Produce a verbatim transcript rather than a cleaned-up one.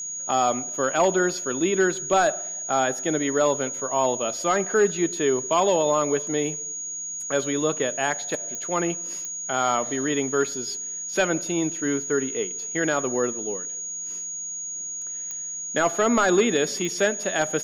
um, for elders, for leaders, but uh, it's going to be relevant for all of us. So I encourage you to follow along with me as we look at Acts chapter twenty. Uh, I'll be reading verses seventeen through thirty-eight. Hear now the word of the Lord. Now from Miletus he sent to Ephesus